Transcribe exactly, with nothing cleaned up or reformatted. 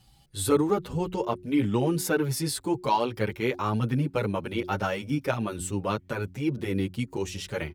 ضرورت ہو تو اپنی لون سروسز کو کال کر کے آمدنی پر مبنی ادائیگی کا منصوبہ ترتیب دینے کی کوشش کریں۔